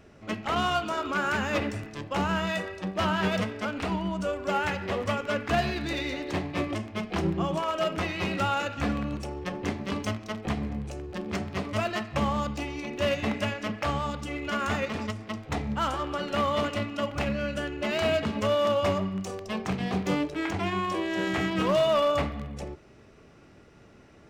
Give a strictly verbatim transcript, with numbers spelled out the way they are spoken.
With all my might, fight, fight, and do the right, oh, Brother David, I wanna be like you. Well, it's forty days and forty nights, I'm alone in the wilderness, oh, oh.